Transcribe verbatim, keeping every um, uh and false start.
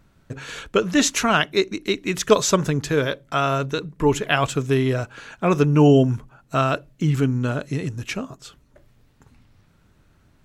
But this track, it, it, it's got something to it uh, that brought it out of the uh, out of the norm, uh, even uh, in the charts.